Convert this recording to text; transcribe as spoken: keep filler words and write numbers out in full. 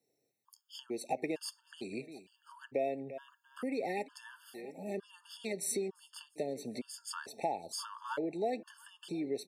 He was up against me, who had been pretty active, and he had seen me done some decent past. I would like he responded